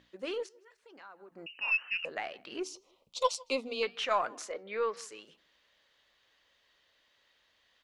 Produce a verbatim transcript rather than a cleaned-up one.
There's nothing I wouldn't do for the ladies. Just give me a chance and you'll see.